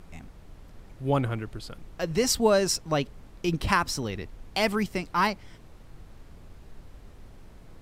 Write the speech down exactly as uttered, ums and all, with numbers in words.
game. one hundred percent. Uh, this was like encapsulated everything. I